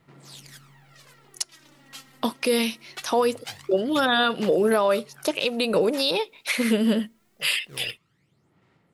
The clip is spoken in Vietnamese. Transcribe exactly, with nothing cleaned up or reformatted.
Ô kê, thôi cũng, ơ, muộn rồi, chắc em đi ngủ nhé. Ô kê.